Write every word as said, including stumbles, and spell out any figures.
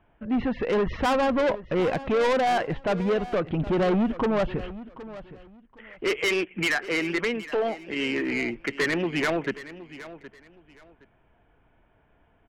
Dices, el sábado, eh, ¿a qué hora está abierto a quien quiera ir? ¿Cómo va a ser? Eh, el, mira, el evento eh, que tenemos, digamos, de,